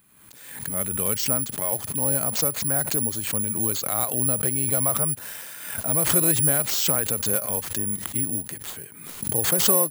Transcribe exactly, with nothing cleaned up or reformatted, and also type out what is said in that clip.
Gerade Deutschland braucht neue Absatzmärkte, muss sich von den U S A unabhängiger machen. Aber Friedrich Merz scheiterte auf dem E U-Gipfel. Professor